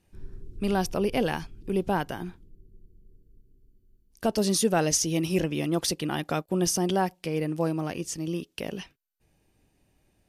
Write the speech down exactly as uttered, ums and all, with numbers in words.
Millaista oli elää ylipäätään? Katosin syvälle siihen hirviön joksikin aikaa, kunnes sain lääkkeiden voimalla itseni liikkeelle.